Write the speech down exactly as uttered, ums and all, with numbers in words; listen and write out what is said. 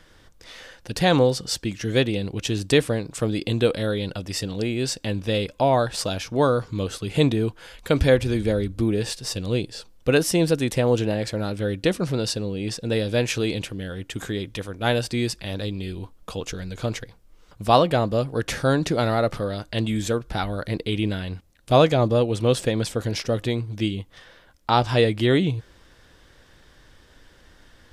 The Tamils speak Dravidian, which is different from the Indo-Aryan of the Sinhalese, and they are slash were mostly Hindu compared to the very Buddhist Sinhalese. But it seems that the Tamil genetics are not very different from the Sinhalese, and they eventually intermarried to create different dynasties and a new culture in the country. Valagamba returned to Anuradhapura and usurped power in eighty-nine. Valagamba was most famous for constructing the Abhayagiri